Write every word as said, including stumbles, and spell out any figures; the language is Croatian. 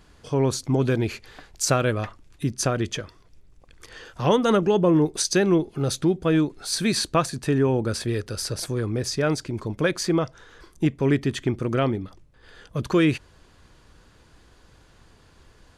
oholost modernih careva i carića. A onda na globalnu scenu nastupaju svi spasitelji ovoga svijeta sa svojim mesijanskim kompleksima i političkim programima, od kojih